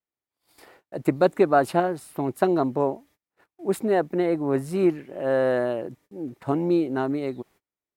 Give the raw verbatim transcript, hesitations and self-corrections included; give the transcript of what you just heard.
तिब्बत के बादशाह सोंगत्संग गंपो, उसने अपने एक वज़ीर थोनमी नामी एक